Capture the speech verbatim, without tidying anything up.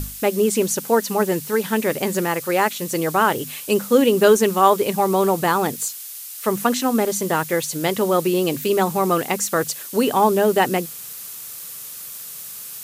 Magnesium supports more than three hundred enzymatic reactions in your body, including those involved in hormonal balance. From functional medicine doctors to mental well-being and female hormone experts, we all know that magnesium